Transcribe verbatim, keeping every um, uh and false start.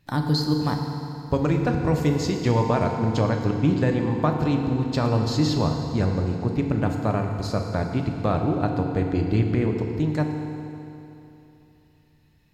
Agus Lukman. Pemerintah Provinsi Jawa Barat mencoret lebih dari empat ribu calon siswa yang mengikuti pendaftaran peserta didik baru atau P P D B untuk tingkat